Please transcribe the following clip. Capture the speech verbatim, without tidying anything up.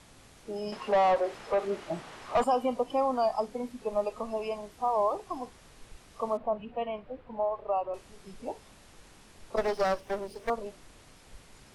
Sí, claro, es súper rico. O sea, siento que uno al principio no le coge bien el sabor, como, como están diferentes, como raro al principio, pero ya después es súper rico.